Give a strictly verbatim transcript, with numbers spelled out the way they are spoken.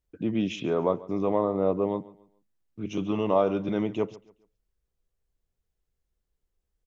İyi bir iş ya. Baktığın zaman hani adamın vücudunun aerodinamik yapısı